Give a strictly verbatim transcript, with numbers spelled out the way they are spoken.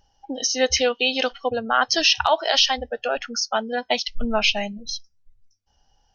ist diese Theorie jedoch problematisch, auch erscheint der Bedeutungswandel recht unwahrscheinlich.